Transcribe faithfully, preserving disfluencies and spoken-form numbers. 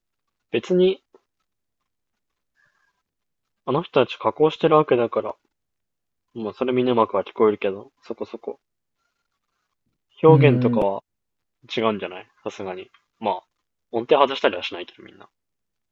別に、あの人たち加工してるわけだから、まあそれみんなうまくは聞こえるけど、そこそこ。表現とかは違うんじゃない？さすがに。まあ、音程外したりはしないけどみんな。